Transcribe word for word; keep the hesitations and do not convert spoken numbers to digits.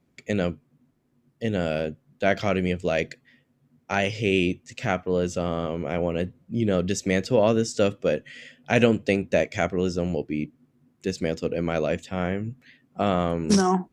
in a in a dichotomy of like, I hate capitalism, I want to, you know, dismantle all this stuff, but I don't think that capitalism will be dismantled in my lifetime. Um, no.